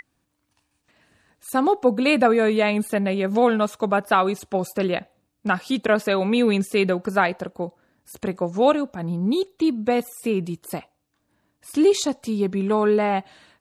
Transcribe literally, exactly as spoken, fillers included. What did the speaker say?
Samo pogledal jo je in se nejevoljno skobacal iz postelje. Na hitro se je umil in sedel k zajtrku. Spregovoril pa ni niti besedice. Slišati je bilo le,